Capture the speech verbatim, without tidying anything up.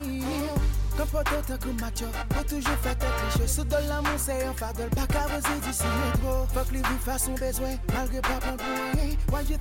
Quand poto t'as comme macho, faut toujours faire tes clichés. Sous de l'amour c'est un fagol, pas qu'à vous d'ici métro. Faut que lui fasse son besoin, malgré pas prendre pour rien.